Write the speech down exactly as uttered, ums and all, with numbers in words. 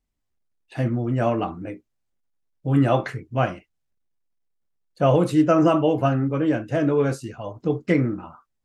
係滿有能力、滿有權威，就好似登山寶訓嗰啲人聽到嘅時候都驚訝。